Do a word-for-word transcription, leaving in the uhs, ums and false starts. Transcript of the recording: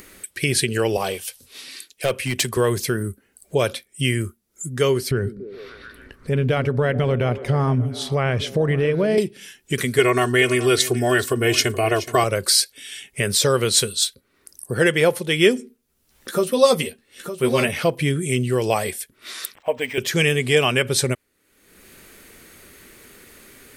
peace in your life, help you to grow through what you go through. Then at drbradmiller.com slash 40 day way, you can get on our mailing list for more information about our products and services. We're here to be helpful to you because we love you. Because we, we want to help you in your life. Hope that you'll tune in again on episode